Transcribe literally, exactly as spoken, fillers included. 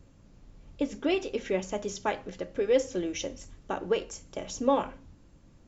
It's great if you're satisfied with the previous solutions, but wait, there's more.